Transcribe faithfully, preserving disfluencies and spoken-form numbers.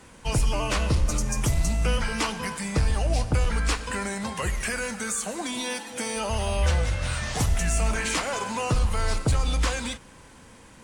ਸੋਹਣੀਏ ਤੇ ਆ ਬਾਕੀ ਸਾਰੇ ਸ਼ਹਿਰ ਨਾਲ ਵੈਰ ਚੱਲਦੇ ਨਹੀਂ।